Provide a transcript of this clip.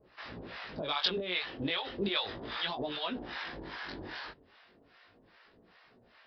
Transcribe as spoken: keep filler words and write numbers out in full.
Phải vào chấm D nếu điều như họ mong muốn.